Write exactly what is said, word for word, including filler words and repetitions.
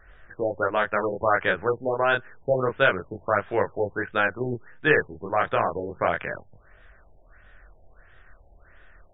Call that Locked On Rebels Podcast. Voicemail line seven oh seven, six five four, four six nine three. This is the Locked On Rebels Podcast.